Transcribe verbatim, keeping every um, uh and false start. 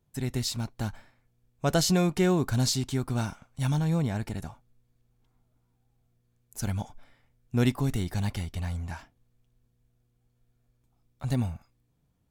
連れてしまった私の請け負う悲しい記憶は山のようにあるけれど、それも乗り越えていかなきゃいけないんだ。でも